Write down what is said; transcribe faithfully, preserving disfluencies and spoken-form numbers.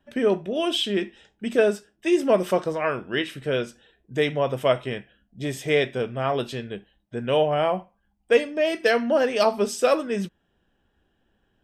pill bullshit because these motherfuckers aren't rich because they motherfucking just had the knowledge and the, the know-how. They made their money off of selling these.